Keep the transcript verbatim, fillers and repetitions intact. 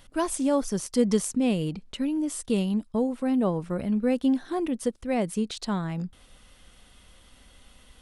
Graciosa stood dismayed, turning the skein over and over and breaking hundreds of threads each time.